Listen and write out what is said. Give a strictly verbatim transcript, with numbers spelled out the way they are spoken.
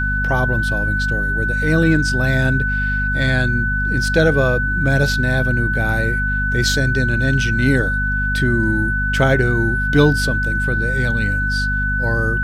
problem-solving story where the aliens land, and instead of a Madison Avenue guy, they send in an engineer to try to build something for the aliens or